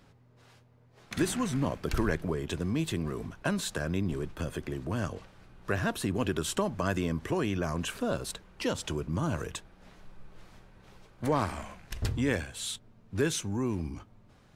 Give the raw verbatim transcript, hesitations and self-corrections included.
This was not the correct way to the meeting room, and Stanley knew it perfectly well. Perhaps he wanted to stop by the employee lounge first, just to admire it. Wow, yes, this room.